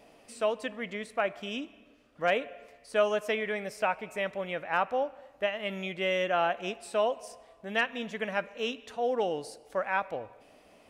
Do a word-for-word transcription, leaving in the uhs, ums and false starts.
Salted reduced by key, right? So let's say you're doing the stock example and you have apple, that, and you did uh, eight salts, then that means you're going to have eight totals for apple.